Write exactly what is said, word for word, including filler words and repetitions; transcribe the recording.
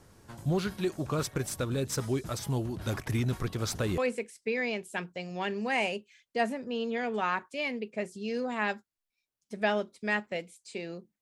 Может ли указ представлять собой основу доктрины противостояния? Always experience something one way doesn't mean you're locked in because you have developed methods to